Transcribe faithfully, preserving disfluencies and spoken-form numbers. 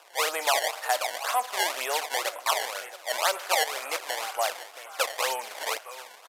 Whirly Mall had comfortable wheels made of iron and unflattering nicknames like the Bone Boy.